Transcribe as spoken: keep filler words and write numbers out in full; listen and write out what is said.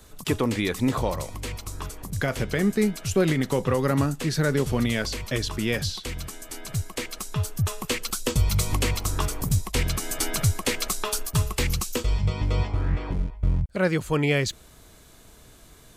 και τον διεθνή χώρο. Κάθε Πέμπτη στο ελληνικό πρόγραμμα της ραδιοφωνίας Ες Μπι Ες. Ραδιοφωνία Ες Μπι Ες.